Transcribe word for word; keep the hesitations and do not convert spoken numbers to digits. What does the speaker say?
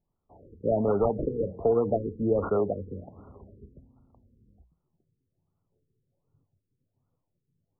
on their website at polar vice U S A dot com.